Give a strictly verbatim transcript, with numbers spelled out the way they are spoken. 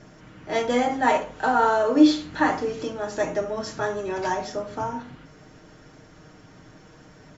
And then like uh which part do you think was like the most fun in your life so far?